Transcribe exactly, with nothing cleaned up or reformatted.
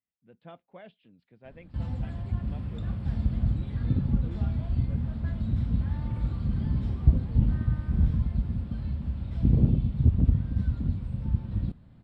the tough questions, because I think sometimes we come up with